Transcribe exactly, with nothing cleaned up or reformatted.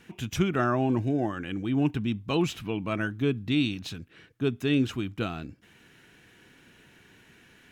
to toot our own horn, and we want to be boastful about our good deeds and good things we've done.